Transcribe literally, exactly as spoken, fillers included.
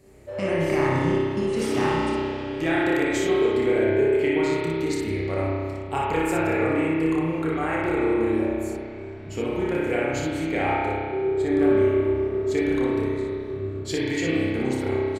Radicali infestati. Piante che nessuno coltiverebbe e che quasi tutti estirpano, apprezzate raramente comunque mai per la loro bellezza. Sono qui per creare un significato, sempre ambiguo, sempre conteso, semplicemente mostrarsi.